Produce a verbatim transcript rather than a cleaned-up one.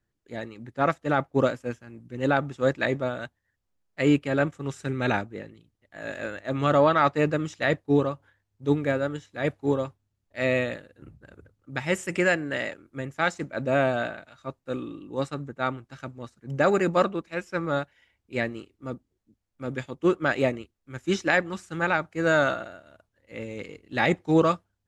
يعني بتعرف تلعب كورة أساسا، بنلعب بشوية لعيبة أي كلام في نص الملعب يعني. آه، مروان عطية ده مش لعيب كورة، دونجا ده مش لعيب كورة. آه، بحس كده ان ما ينفعش يبقى ده خط الوسط بتاع منتخب مصر. الدوري برضو تحس ما يعني ما ما بيحطوه ما يعني ما فيش لاعب نص ملعب كده، آه، لعيب كورة.